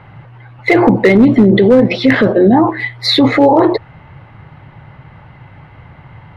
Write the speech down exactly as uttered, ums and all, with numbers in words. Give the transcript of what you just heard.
Takubbanit n ddwa deg i xedmeɣ tessuffuɣ-d